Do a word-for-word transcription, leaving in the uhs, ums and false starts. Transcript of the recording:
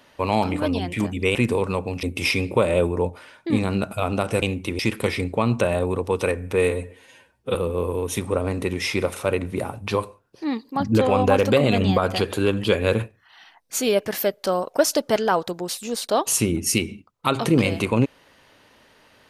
economico, non più Conveniente. di venti, ritorno con venticinque euro, in Mm, and- andata e venti, circa cinquanta euro, potrebbe eh, sicuramente riuscire a fare il viaggio. mm, Le può molto, andare molto bene un conveniente. budget del genere? Sì, è perfetto. Questo è per l'autobus, giusto? Sì, sì, Ok. altrimenti con